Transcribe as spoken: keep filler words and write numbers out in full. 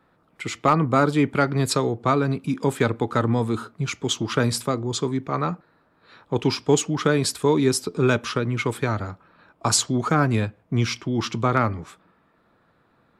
Czyż Pan bardziej pragnie całopaleń i ofiar pokarmowych niż posłuszeństwa głosowi Pana? Otóż posłuszeństwo jest lepsze niż ofiara, a słuchanie niż tłuszcz baranów.